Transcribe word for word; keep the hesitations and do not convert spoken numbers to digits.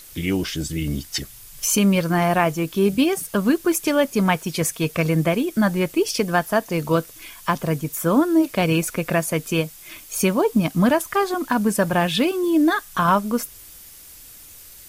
И уж извините. Всемирное радио кей би эс выпустило тематические календари на две тысячи двадцатый год о традиционной корейской красоте. Сегодня мы расскажем об изображении на август.